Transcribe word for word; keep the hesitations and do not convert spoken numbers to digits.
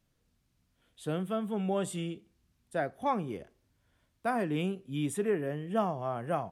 神吩咐摩西在旷野带领以色列人绕啊绕，